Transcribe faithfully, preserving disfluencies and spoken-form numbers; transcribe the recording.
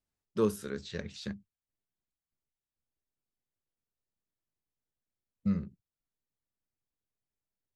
どうする千秋ちゃん。うん。